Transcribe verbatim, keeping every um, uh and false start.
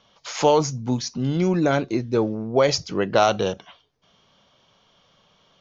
First books Newland is the worst regarded.